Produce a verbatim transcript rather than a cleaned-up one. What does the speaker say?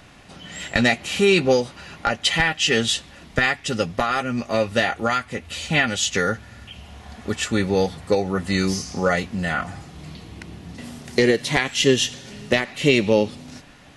And that cable attaches back to the bottom of that rocket canister, which we will go review right now. It attaches that cable